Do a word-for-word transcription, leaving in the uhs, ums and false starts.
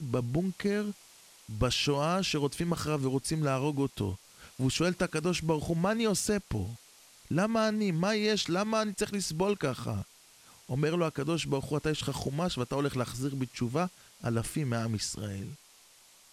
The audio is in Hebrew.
בבונקר בשואה שרודפים אחריו ורוצים להרוג אותו. והוא שואל את הקדוש ברוך הוא, מה אני עושה פה? למה אני? מה יש? למה אני צריך לסבול ככה? אומר לו הקדוש ברוך הוא, אתה יש לך חומש ואתה הולך להחזיר בתשובה אלפים מעם ישראל.